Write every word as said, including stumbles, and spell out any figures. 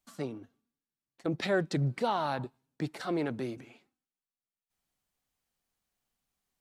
nothing compared to God becoming a baby.